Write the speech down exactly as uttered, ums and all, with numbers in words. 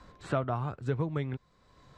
Sau đó Dương Phúc Minh